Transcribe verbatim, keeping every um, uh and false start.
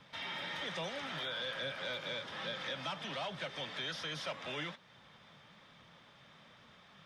Então, é, é, é, é natural que aconteça esse apoio.